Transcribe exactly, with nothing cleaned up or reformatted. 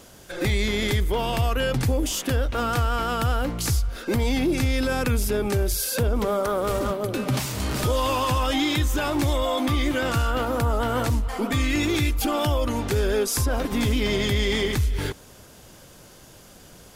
دیوار پشت عکس میلرزه مثل من، پاییزم و میرم بی تو رو به سردی.